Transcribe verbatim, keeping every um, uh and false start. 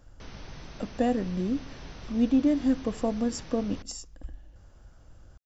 apparently we didn't have performance permits